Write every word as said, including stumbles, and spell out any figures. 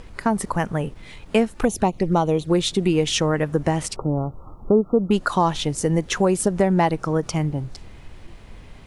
Consequently, if prospective mothers wish to be assured of the best care, they should be cautious in the choice of their medical attendant.